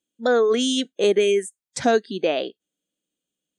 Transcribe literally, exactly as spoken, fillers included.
believe it is Turkey Day.